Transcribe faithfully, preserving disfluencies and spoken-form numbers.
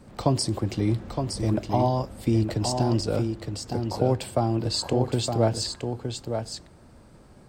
Consequently, Consequently, in R v Constanza, the court found a stalker's threats, stalker's threats